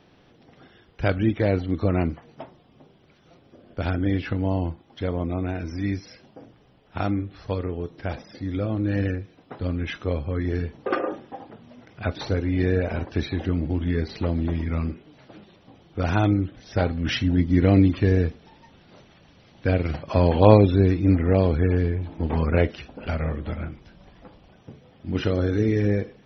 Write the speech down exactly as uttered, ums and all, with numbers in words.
تبریک عرض میکنم به همه شما جوانان عزیز، هم فارغ التحصیلان دانشگاه‌های افسری ارتش جمهوری اسلامی ایران و هم سرگوشی بگیرانی که در آغاز این راه مبارک قرار دارند. مشاهده